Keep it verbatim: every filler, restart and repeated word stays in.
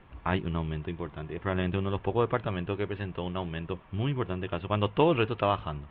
hay un aumento importante. Es probablemente uno de los pocos departamentos que presentó un aumento muy importante de casos cuando todo el resto está bajando.